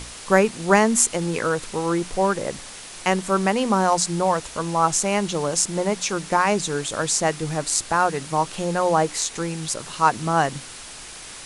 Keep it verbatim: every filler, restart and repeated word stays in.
Great rents in the earth were reported, and for many miles north from Los Angeles, miniature geysers are said to have spouted volcano-like streams of hot mud.